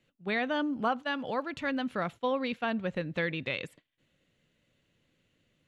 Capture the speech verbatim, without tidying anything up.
Wear them, love them, or return them for a full refund within thirty days.